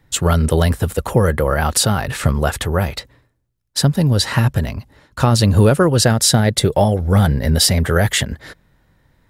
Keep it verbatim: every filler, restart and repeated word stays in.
run the length of the corridor outside from left to right. Something was happening, causing whoever was outside to all run in the same direction.